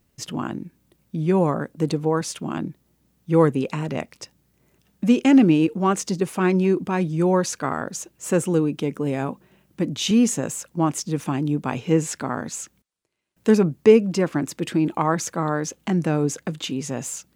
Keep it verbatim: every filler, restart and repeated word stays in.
one. You're the divorced one. You're the addict. The enemy wants to define you by your scars, says Louis Giglio, but Jesus wants to define you by his scars. There's a big difference between our scars and those of Jesus.